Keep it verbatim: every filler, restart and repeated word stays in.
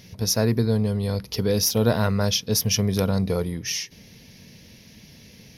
پسری به دنیا میاد که به اصرار عمش اسمشو میذارن داریوش.